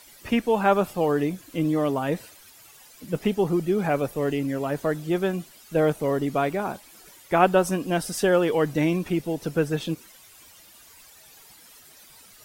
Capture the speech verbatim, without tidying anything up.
people have authority in your life, the people who do have authority in your life are given their authority by God. God doesn't necessarily ordain people to positions